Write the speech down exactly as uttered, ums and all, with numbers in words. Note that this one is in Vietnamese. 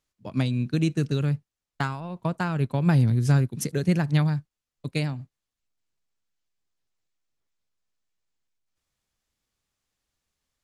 Bọn mình cứ đi từ từ thôi. Tao có tao thì có mày mà giờ thì cũng sẽ đỡ thất lạc nhau ha. Ok không?